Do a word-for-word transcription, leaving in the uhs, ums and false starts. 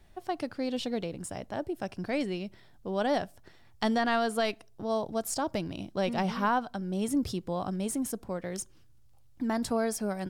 What if I could create a sugar dating site? That'd be fucking crazy. But what if? And then I was like, well, what's stopping me? Like, mm-hmm. I have amazing people, amazing supporters, mentors who are in